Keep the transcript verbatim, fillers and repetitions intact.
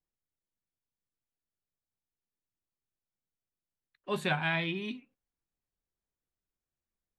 O sea, ahí